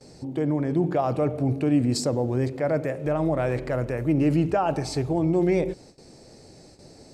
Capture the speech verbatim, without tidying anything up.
non educato dal punto di vista proprio del karate, della morale del karate. Quindi evitate, secondo me,